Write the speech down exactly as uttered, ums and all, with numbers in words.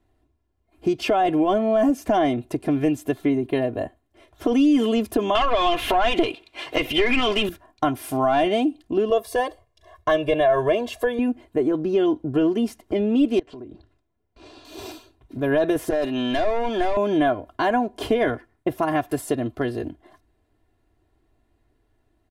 He tried one last time to convince the Frierdiker Rebbe. Please leave tomorrow on Friday. If you're going to leave on Friday, Lulav said, I'm going to arrange for you that you'll be released immediately. The Rebbe said, no, no, no. I don't care if I have to sit in prison.